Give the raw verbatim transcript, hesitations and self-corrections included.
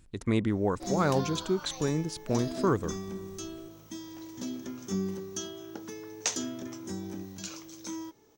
It may be worthwhile just to explain this point further.